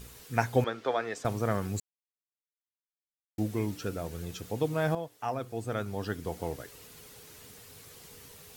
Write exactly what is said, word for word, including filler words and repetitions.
Na komentovanie samozrejme musí Google Chat alebo niečo podobného, ale pozerať môže kdokoľvek.